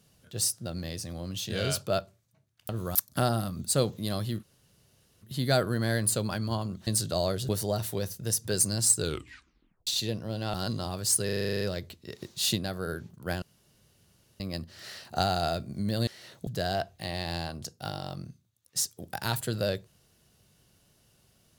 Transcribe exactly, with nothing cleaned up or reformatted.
just the amazing woman she yeah. is. But um, so you know he he got remarried, and so my mom, millions of dollars, was left with this business that she didn't really know. And obviously, like she never ran and uh, million debt, and um, after the